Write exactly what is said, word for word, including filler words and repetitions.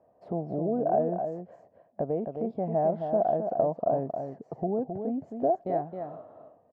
sowohl als weltlicher Herrscher als auch als Hohepriester. Ja.